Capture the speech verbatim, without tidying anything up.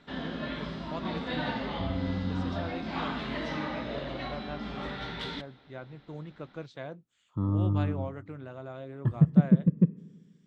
बहुत डिफरेंट है। जैसे शायद एक बंदा था कोई, याद नहीं, टोनी कक्कर शायद, वो भाई ऑटो ट्यून लगा लगा के जो गाता है